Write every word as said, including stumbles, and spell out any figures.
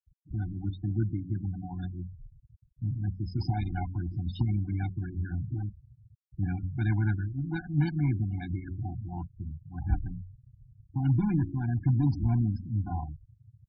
uh, which they would be given them already. As the society operates on chain, we operate here on flight. You know, but whatever. That, that may have been the idea of what walked and what happened. So I'm doing this right. I'm convinced money is involved.